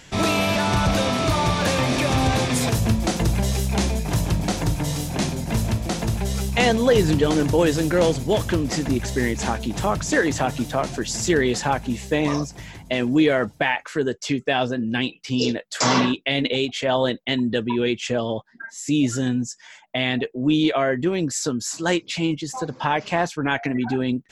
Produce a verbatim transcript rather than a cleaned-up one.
And ladies and gentlemen, boys and girls, welcome to the Experience Hockey Talk, serious hockey talk for serious hockey fans. And we are back for the two thousand nineteen twenty N H L and N W H L seasons. And we are doing some slight changes to the podcast. We're not going to be doing